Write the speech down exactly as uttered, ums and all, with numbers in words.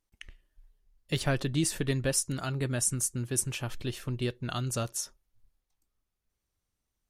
Ich halte dies für den besten, angemessensten, wissenschaftlich fundierten Ansatz.